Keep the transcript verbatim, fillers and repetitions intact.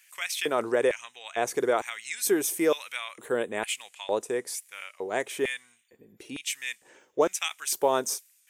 Question on Reddit Humble asking about how users feel about current national politics, the election, and impeachment. One top response,